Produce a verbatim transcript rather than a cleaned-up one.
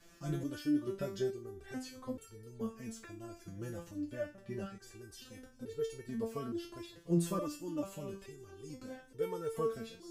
Einen wunderschönen guten Tag, Gentlemen. Herzlich willkommen zu dem Nummer eins Kanal für Männer von Wert, die nach Exzellenz streben. Und ich möchte mit dir über Folgendes sprechen. Und zwar das wundervolle Thema Liebe. Wenn man erfolgreich ist,